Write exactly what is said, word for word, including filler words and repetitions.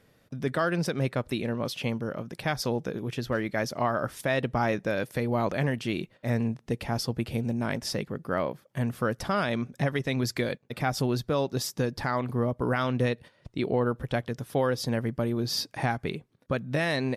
The gardens that make up the innermost chamber of the castle, which is where you guys are, are fed by the Feywild energy, and the castle became the ninth sacred grove. And for a time, everything was good. The castle was built, this, the town grew up around it, the order protected the forest, and everybody was happy. But then